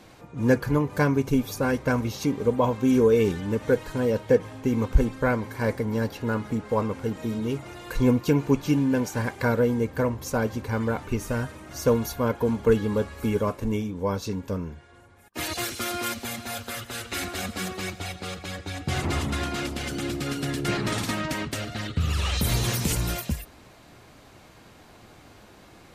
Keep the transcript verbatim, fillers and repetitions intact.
នៅក្នុងកម្មវិធីផ្សាយតាមវិទ្យុរបស់ วี โอ เอ នៅព្រឹកថ្ងៃអាទិត្យទីยี่สิบห้าខែកញ្ញាឆ្នាំยี่สิบยี่สิบสองនេះខ្ញុំជឹងពូជីននិងសហការីនៃក្រុមផ្សាយជាកាមេរ៉ាភាសាសូមស្វាគមន៍ប្រិយមិត្តពីរដ្ឋធានី Washington